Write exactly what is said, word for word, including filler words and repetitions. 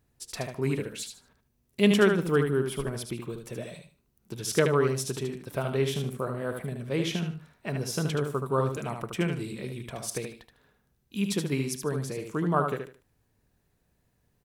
tech leaders. Enter the three groups we're going to speak with today: the Discovery Institute, the Foundation for American Innovation, and the Center for Growth and Opportunity at Utah State. Each of these brings a free market